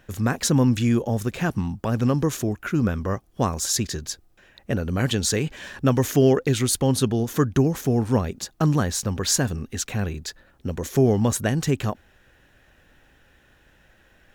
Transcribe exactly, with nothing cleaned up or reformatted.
of maximum view of the cabin by the number four crew member whilst seated. In an emergency, number four is responsible for door four right unless number seven is carried. Number four must then take up